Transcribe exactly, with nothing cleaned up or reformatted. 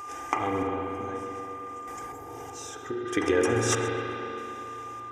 um, screw together.